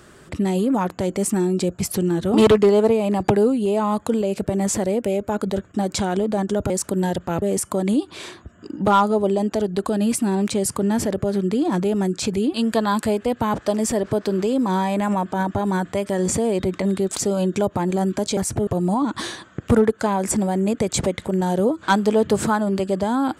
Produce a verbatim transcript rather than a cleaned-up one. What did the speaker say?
వాటితో అయితే స్నానం చేపిస్తున్నారు. మీరు డెలివరీ అయినప్పుడు ఏ ఆకులు లేకపోయినా సరే వేపాకు దొరుకుతున్న చాలు దాంట్లో వేసుకున్నారు పాప వేసుకొని బాగా ఒళ్ళంతా రుద్దుకొని స్నానం చేసుకున్నా సరిపోతుంది. అదే మంచిది. ఇంకా నాకైతే పాపతోనే సరిపోతుంది. మా ఆయన మా పాప మా అత్తయ్య కలిసే రిటర్న్ గిఫ్ట్స్ ఇంట్లో పనులంతా చేసుకోము పురుడుకు కావాల్సినవన్నీ తెచ్చిపెట్టుకున్నారు. అందులో తుఫాన్ ఉంది కదా,